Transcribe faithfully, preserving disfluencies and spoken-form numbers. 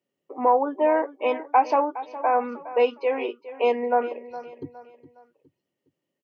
Mulder en Assault and Battery en Londres.